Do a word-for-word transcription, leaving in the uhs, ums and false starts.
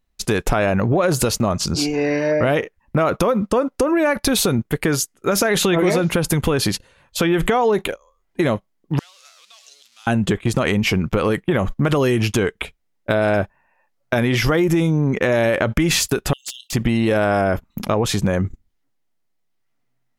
to tie-in. What is this nonsense? Yeah. Right? No, don't don't don't react too soon, because this actually okay. goes interesting places. So you've got, like, you know, not old man Duke, he's not ancient, but, like, you know, middle-aged Duke. Uh, and he's riding uh, a beast that turns out to be, uh, oh, what's his name?